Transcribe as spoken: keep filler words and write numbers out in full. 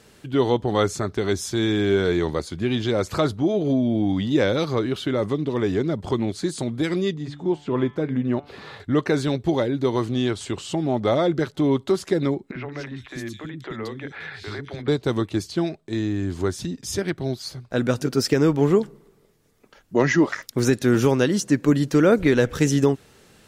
d'Europe, on va s'intéresser et on va se diriger à Strasbourg où hier, Ursula von der Leyen a prononcé son dernier discours sur l'état de l'Union. L'occasion pour elle de revenir sur son mandat. Alberto Toscano, journaliste et politologue, répondait à vos questions et voici ses réponses. Alberto Toscano, bonjour. Bonjour. Vous êtes journaliste et politologue. La présidente